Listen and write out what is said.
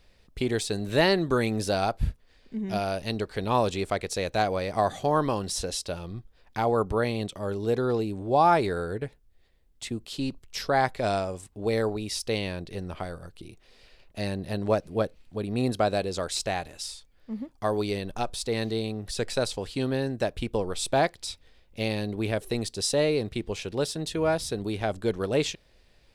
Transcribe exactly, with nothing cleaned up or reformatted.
Peterson then brings up mm-hmm. uh, endocrinology, if I could say it that way. Our hormone system, our brains are literally wired to keep track of where we stand in the hierarchy. And and what, what, what he means by that is our status. Mm-hmm. Are we an upstanding, successful human that people respect, and we have things to say and people should listen to us, and we have good relations?